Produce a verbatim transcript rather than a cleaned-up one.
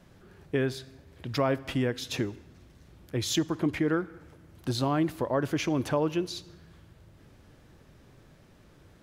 is to drive P X two, a supercomputer designed for artificial intelligence